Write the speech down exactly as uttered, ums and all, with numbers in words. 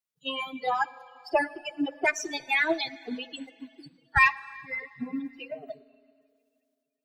and uh, start to get them pressing it down and, and making the complete craft here momentarily.